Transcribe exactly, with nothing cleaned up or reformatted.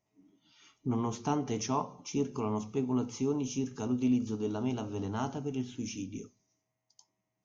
Nonostante ciò, circolano speculazioni circa l'utilizzo della mela avvelenata per il suicidio.